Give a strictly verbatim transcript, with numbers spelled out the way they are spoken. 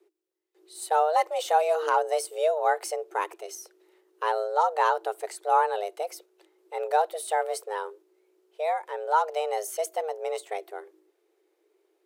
So let me show you how this view works in practice. I'll log out of Explore Analytics and go to ServiceNow. Here I'm logged in as System Administrator.